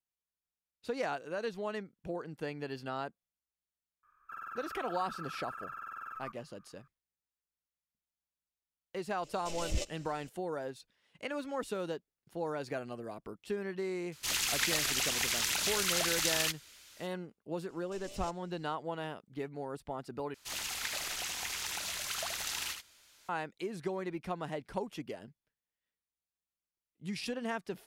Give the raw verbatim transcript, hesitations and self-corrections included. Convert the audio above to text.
So yeah, that is one important thing that is not, that is kind of lost in the shuffle, I guess I'd say. Is how Tomlin and Brian Flores, and it was more so that Flores got another opportunity, a chance to become a defensive coordinator again, and was it really that Tomlin did not want to give more responsibility? Time is going to become a head coach again. You shouldn't have to